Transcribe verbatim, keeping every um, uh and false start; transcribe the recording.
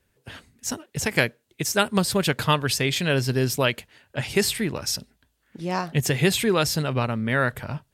it's not, it's like a, it's not so much a conversation as it is like a history lesson. Yeah. It's a history lesson about America